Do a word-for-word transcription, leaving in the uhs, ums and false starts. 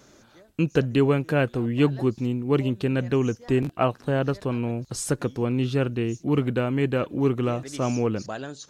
انت الديوان كاتو يقوتنين ورقين كنا الدولتين القيادة السكت والنيجر دي ورق دا ميدا ورقلا سامولا